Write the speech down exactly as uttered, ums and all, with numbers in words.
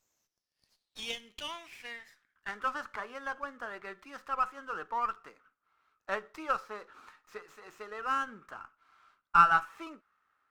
Y entonces, entonces caí en la cuenta de que el tío estaba haciendo deporte. El tío se, se, se, se levanta a las cinco